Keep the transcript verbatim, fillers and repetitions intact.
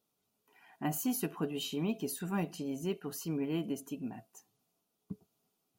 Ainsi, ce produit chimique est souvent utilisé pour simuler des stigmates.